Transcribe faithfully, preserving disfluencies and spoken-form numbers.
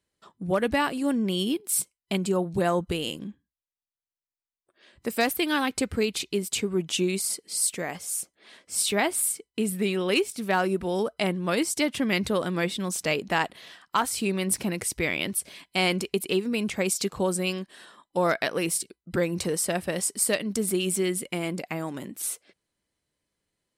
What about your needs and your well-being? The first thing I like to preach is to reduce stress. Stress is the least valuable and most detrimental emotional state that us humans can experience, and it's even been traced to causing, or at least bring to the surface, certain diseases and ailments.